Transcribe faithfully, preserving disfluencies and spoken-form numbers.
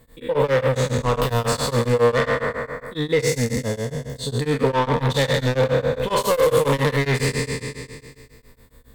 Overcrossing podcast for your listening. So do go on and check them out. Plus,